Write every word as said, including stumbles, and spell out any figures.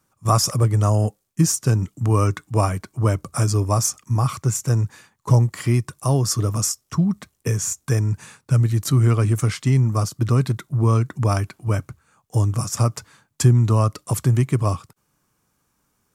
Was aber genau ist denn World Wide Web? Also was macht es denn konkret aus oder was tut es denn, damit die Zuhörer hier verstehen, was bedeutet World Wide Web und was hat Tim dort auf den Weg gebracht?